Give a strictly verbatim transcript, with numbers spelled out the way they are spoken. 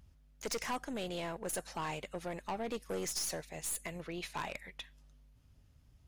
The decalcomania was applied over an already glazed surface and re-fired.